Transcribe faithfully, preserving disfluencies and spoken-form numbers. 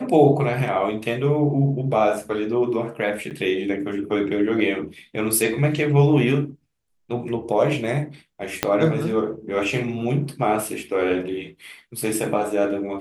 Um pouco, na real. Eu entendo o, o básico ali do, do Warcraft três, né, que eu, que eu joguei. Eu não sei como é que evoluiu no, no pós, né, a história, mas Aham. eu, eu achei muito massa a história ali. Não sei se é baseado em alguma